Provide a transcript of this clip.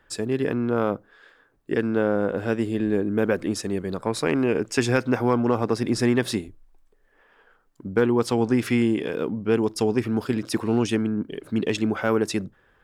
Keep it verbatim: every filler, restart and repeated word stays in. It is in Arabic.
الإنسانية لأن لأن هذه المبادئ الإنسانية بين قوسين اتجهت نحو مناهضة الإنسان نفسه، بل وتوظيف بل والتوظيف المخل للتكنولوجيا من من أجل محاولة